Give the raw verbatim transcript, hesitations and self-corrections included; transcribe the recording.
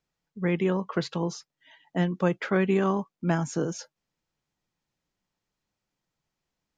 radial crystals, and botryoidal masses.